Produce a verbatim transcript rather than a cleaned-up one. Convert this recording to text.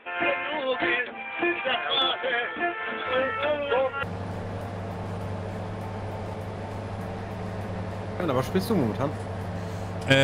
Ja, aber was spielst du momentan?